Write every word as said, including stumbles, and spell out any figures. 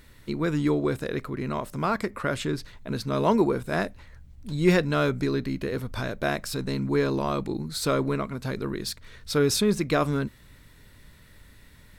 whether you're worth that equity or not. If the market crashes and it's no longer worth that, you had no ability to ever pay it back, so then we're liable, so we're not going to take the risk. So as soon as the government